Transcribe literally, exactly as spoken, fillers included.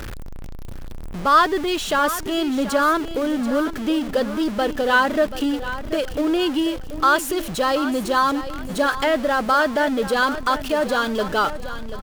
बाद दे शासकें निजाम उल मुल्क दी गद्दी बरकरार रक्खी ते उ'नें गी आसिफ जाही निजाम जां हैदराबाद दा निजाम आखेआ जान लग्गा।